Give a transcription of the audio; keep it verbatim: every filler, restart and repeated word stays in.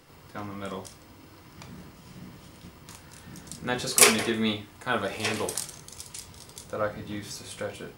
down the middle. And that's just going to give me kind of a handle that I could use to stretch it.